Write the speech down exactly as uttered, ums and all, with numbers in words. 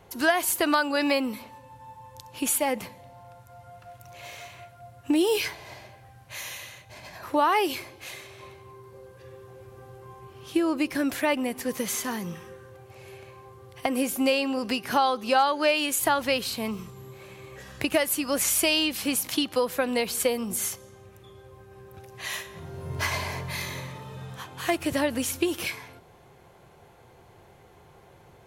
Blessed among women, he said. Me? Why? You will become pregnant with a son, and his name will be called Yahweh is Salvation, because he will save his people from their sins. I could hardly speak.